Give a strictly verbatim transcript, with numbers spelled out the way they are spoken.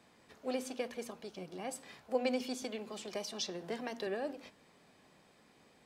ou les cicatrices en pic à glace vont bénéficier d'une consultation chez le dermatologue.